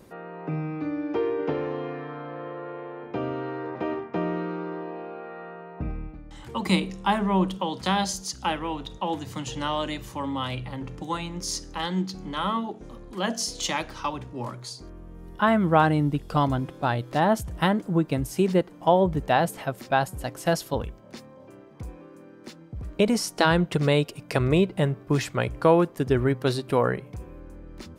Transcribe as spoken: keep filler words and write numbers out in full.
Okay, I wrote all tests, I wrote all the functionality for my endpoints, and now let's check how it works. I'm running the command pytest, and we can see that all the tests have passed successfully. It is time to make a commit and push my code to the repository.